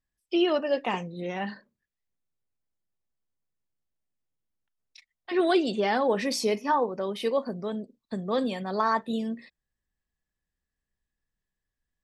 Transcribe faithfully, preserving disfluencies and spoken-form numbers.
feel 那个感觉。但是我以前我是学跳舞的，我学过很多很多年的拉丁，